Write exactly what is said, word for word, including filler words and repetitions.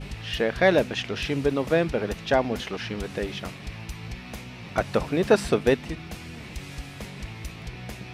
שהחלה ב-שלושים בנובמבר אלף תשע מאות שלושים ותשע. התוכנית הסובייטית